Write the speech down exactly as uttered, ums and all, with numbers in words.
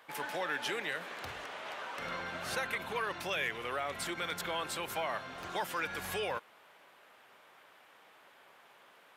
For Porter Junior Second quarter play with around two minutes gone so far. Horford at the four.